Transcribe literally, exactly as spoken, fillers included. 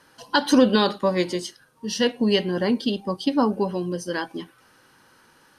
— A trudno odpowiedzieć — rzekł jednoręki i pokiwał głową bezradnie.